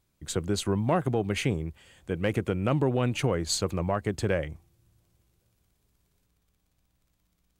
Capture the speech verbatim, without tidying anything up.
of this remarkable machine that make it the number one choice of the market today.